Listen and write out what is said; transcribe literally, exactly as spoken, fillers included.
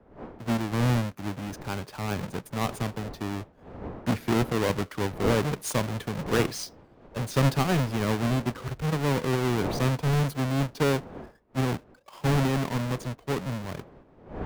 we learn through these kind of times. It's not something to be fearful of or to avoid. It's something to embrace. And sometimes, you know, we need to go to bed a little earlier. Sometimes we need to, you know, hone in on what's important in life.